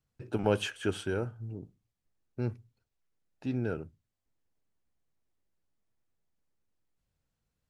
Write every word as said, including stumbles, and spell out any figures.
ettim açıkçası ya. Hı, dinliyorum.